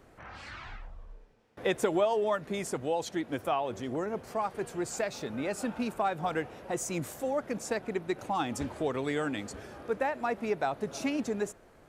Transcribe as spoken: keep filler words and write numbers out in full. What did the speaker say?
It's a well-worn piece of Wall Street mythology. We're in a profits recession. The S and P five hundred has seen four consecutive declines in quarterly earnings. But that might be about to change in this.